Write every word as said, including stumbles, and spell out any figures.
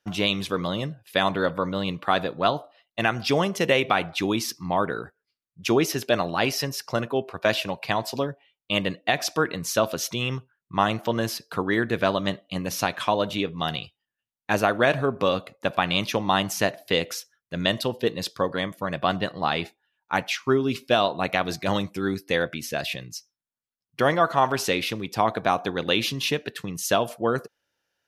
I'm James Vermillion, founder of Vermillion Private Wealth, and I'm joined today by Joyce Martyr. Joyce has been a licensed clinical professional counselor and an expert in self-esteem, mindfulness, career development, and the psychology of money. As I read her book, The Financial Mindset Fix, the mental fitness program for an abundant life, I truly felt like I was going through therapy sessions. During our conversation, we talk about the relationship between self-worth